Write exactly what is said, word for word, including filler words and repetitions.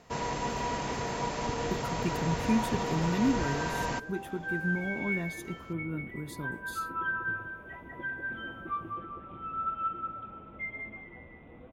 It could be computed in many ways, which would give more or less equivalent results.